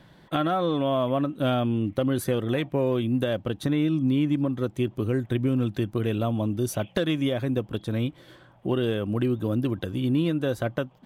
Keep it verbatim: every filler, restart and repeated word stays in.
ஆனால் வன தமிழிசை அவர்களே, இப்போது இந்த பிரச்சனையில் நீதிமன்ற தீர்ப்புகள், ட்ரிபியூனல் தீர்ப்புகள் எல்லாம் வந்து சட்ட ரீதியாக இந்த பிரச்சனை ஒரு முடிவுக்கு வந்து விட்டது. இனி இந்த சட்ட